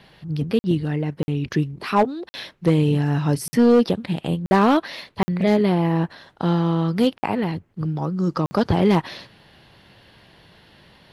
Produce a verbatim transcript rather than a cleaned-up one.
những cái gì gọi là về truyền thống, về uh, hồi xưa chẳng hạn đó. Thành ra là uh, ngay cả là mọi người còn có thể là